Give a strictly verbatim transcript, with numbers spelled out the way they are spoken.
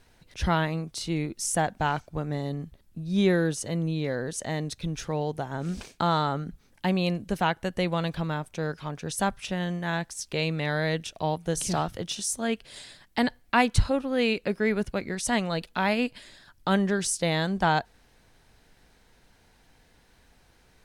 trying to set back women years and years and control them. Um, I mean, the fact that they want to come after contraception next, gay marriage, all this yeah. stuff, it's just like, and I totally agree with what you're saying. Like, I understand that